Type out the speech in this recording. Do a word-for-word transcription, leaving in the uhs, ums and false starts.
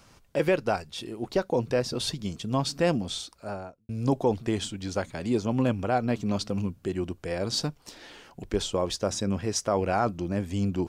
É verdade. O que acontece é o seguinte, nós temos, uh, no contexto de Zacarias, vamos lembrar, né, que nós estamos no período persa, o pessoal está sendo restaurado, né, vindo